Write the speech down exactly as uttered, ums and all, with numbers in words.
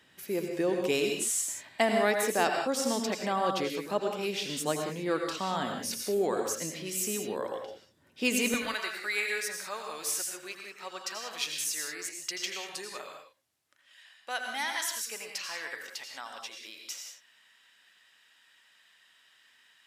of Bill Gates and writes about personal technology for publications like the New York Times, Forbes, and P C World. He's even one of the creators and co-hosts of the weekly public television series Digital Duo. But Manus was getting tired of the technology beat.